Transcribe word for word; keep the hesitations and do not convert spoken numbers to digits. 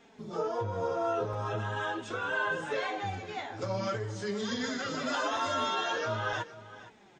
Lord, Lord, I'm trusting. Lord, it's in you.